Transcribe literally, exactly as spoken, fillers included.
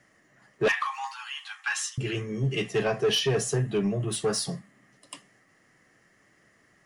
La commanderie de Passy-Grigny était rattachée à celle de Mont-de-Soissons.